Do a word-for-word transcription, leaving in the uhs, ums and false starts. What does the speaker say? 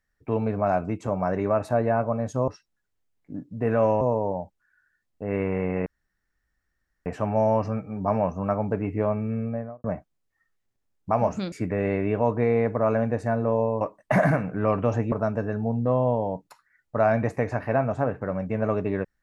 tú misma lo has dicho, Madrid-Barça ya con esos de lo eh, que somos, vamos, una competición enorme. Vamos, uh-huh. Si te digo que probablemente sean los, los dos equipos importantes del mundo, probablemente esté exagerando, ¿sabes? Pero me entiendes lo que te quiero decir.